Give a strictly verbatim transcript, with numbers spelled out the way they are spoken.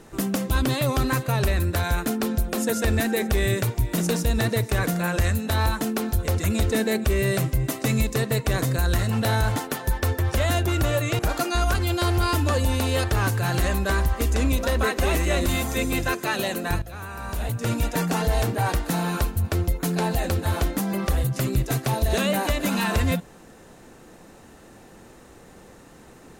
Mame wana kalenda sesene deke sesene deke kalenda etingite deke tingite deke kalenda jebi neri okanga wanyu na mambo ya kalenda etingite deke tingita kalenda tingita kalenda kalenda tingita kalenda